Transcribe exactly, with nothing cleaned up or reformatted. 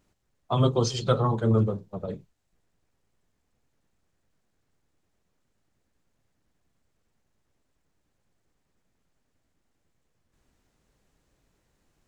हाँ, मैं कोशिश कर रहा हूँ कि मैं बता भाई।